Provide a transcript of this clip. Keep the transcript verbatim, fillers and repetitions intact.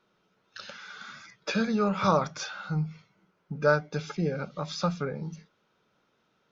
Tell your heart that the fear of suffering